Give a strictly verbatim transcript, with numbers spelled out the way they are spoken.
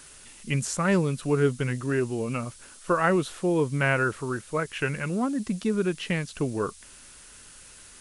In silence would have been agreeable enough, for I was full of matter for reflection and wanted to give it a chance to work.